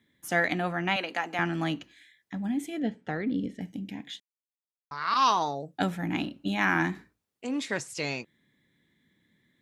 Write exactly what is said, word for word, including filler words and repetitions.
And overnight it got down in like, I want to say the thirties, I think, actually. Wow. Overnight. Yeah. Interesting.